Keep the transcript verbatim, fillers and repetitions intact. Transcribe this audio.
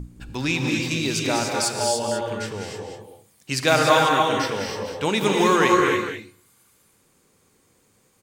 Believe me, He has got this all under control. He's got it all under control. Don't even worry.